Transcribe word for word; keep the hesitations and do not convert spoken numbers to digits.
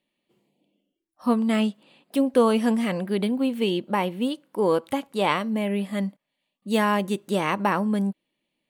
Hôm nay, chúng tôi hân hạnh gửi đến quý vị bài viết của tác giả Mary Hunt do dịch giả Bảo Minh